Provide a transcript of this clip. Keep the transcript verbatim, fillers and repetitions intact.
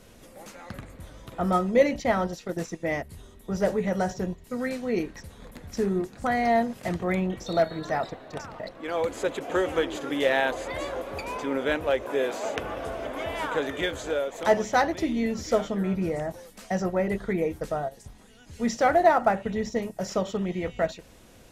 Among many challenges for this event was that we had less than three weeks to plan and bring celebrities out to participate. You know, it's such a privilege to be asked to an event like this because it gives uh, I decided to use social media as a way to create the buzz. We started out by producing a social media press release.